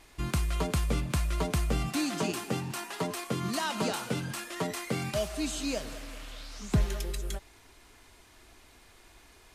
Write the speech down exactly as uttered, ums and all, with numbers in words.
D J Lavia Official.